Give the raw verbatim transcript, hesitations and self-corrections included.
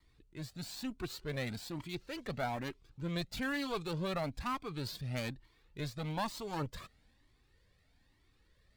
is the supraspinatus. So if you think about it, the material of the hood on top of his head is the muscle on top.